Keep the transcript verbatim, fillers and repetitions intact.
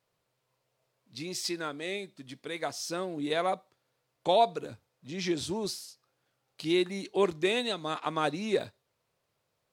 de ensinamento, de pregação, e ela cobra de Jesus que ele ordene a Maria